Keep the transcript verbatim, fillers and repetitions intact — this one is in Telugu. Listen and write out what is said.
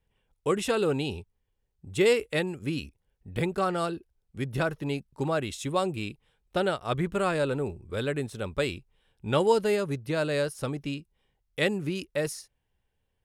ఒడిశాలోని జెఎన్వి ఢెంకానాల్ విద్యార్థిని కుమారి శివాంగి తన అభిప్రాయాలను వెల్లడించడంపై నవోదయ విద్యాలయ సమితి ఎన్విఎస్